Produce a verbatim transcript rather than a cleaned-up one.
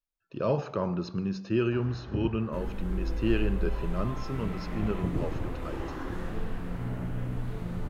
Die Aufgaben des Ministeriums wurden auf die Ministerien der Finanzen und des Inneren aufgeteilt.